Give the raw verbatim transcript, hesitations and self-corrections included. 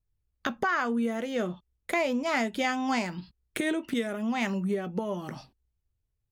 Apar wiye aryo ka inyayo ki angwen kelo pyerangwen wiye aboro.